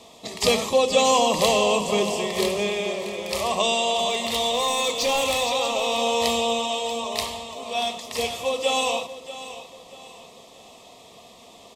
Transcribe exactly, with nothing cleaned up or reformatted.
به خدا حافظیه آهای نوکرا وقت خدا